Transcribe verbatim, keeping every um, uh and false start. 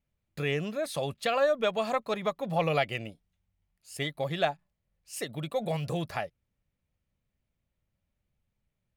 ଟ୍ରେନ୍‌ରେ ଶୌଚାଳୟ ବ୍ୟବହାର କରିବାକୁ ଭଲ ଲାଗେନି, ସେ କହିଲା, "ସେଗୁଡ଼ିକ ଗନ୍ଧଉଥାଏ"।